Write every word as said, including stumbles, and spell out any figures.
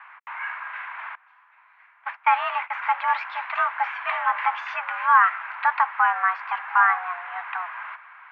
Повторили каскадерский трюк из фильма «Такси два». Кто такой мастер Панин? Ютуб.